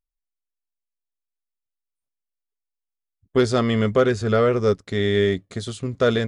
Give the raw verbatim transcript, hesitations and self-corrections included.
Pues a mí me parece la verdad que, que eso es un talento